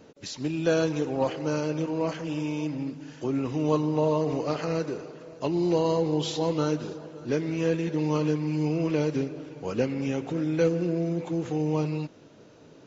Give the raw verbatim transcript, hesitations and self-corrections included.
بسم الله الرحمن الرحيم قل هو الله أحد الله الصمد لم يلد ولم يولد ولم يكن له كفوا